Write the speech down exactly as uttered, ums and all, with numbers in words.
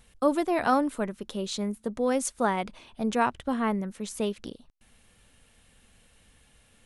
Over their own fortifications the boys fled and dropped behind them for safety.